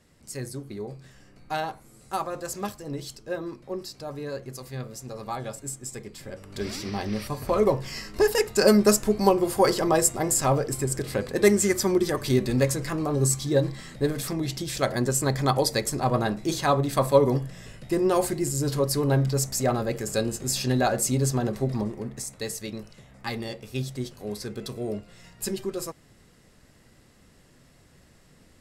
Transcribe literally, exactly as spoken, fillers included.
Cesurio. Äh, aber das macht er nicht. Ähm, und da wir jetzt auf jeden Fall wissen, dass er Wahlgast ist, ist er getrappt durch meine Verfolgung. Perfekt. Ähm, das Pokémon, wovor ich am meisten Angst habe, ist jetzt getrappt. Er denkt sich jetzt vermutlich, okay, den Wechsel kann man riskieren. Der wird vermutlich Tiefschlag einsetzen, dann kann er auswechseln. Aber nein, ich habe die Verfolgung. Genau für diese Situation, damit das Psyana weg ist. Denn es ist schneller als jedes meiner Pokémon und ist deswegen eine richtig große Bedrohung. Ziemlich gut, dass er